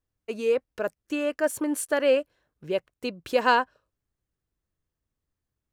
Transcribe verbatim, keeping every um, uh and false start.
ये प्रत्येकस्मिन् स्तरे व्यक्तिभ्यः